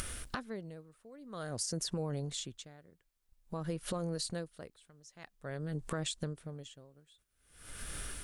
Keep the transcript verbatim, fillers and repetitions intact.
I've ridden over forty miles since morning, she chattered, while he flung the snowflakes from his hat brim and brushed them from his shoulders.